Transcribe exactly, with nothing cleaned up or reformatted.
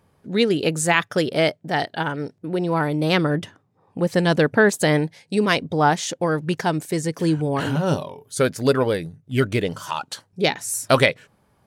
really exactly it, that um, when you are enamored with another person, you might blush or become physically warm. Oh, so it's literally you're getting hot. Yes. Okay.